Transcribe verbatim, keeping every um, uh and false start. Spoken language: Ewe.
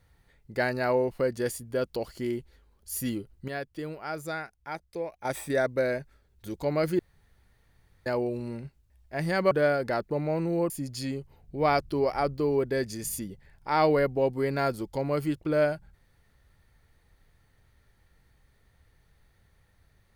ganyawo ƒe dzeside tɔxɛ si míate ŋu azã atɔ afia be dukɔmevi nyawo ŋu. Ehiã be ɖe gakpɔmɔnuwo si dzi woato ado wo ɖe dzi si awɔe bɔbɔe na dukɔmevi kple